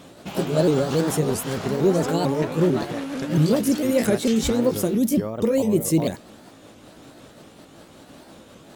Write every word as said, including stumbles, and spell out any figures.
Говорю, анонсированная перевода Карла Круга. Но теперь я хочу еще в абсолюте проявить себя.